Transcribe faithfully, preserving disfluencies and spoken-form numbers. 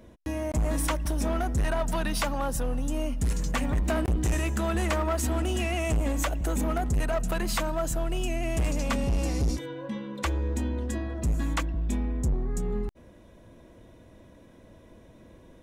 साथों सोना तेरा परेशान सोनिए मैं तानू तेरे कोले आवा सोनिए साथों सोना तेरा परेशान सोनिए